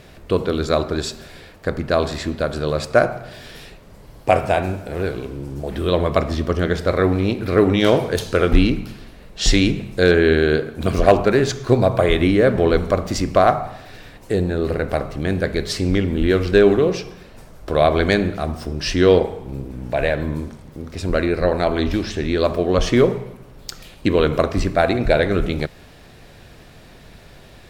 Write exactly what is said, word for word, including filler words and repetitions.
totes les altres capitals i ciutats de l'Estat. Per tant, el motiu de la meva participació en aquesta reunió és per dir si nosaltres, com a paeria, volem participar en el repartiment d'aquests cinc mil milions d'euros, probablement en funció, barem que semblaria raonable i just, seria la població, i volem participar-hi encara que no tinguem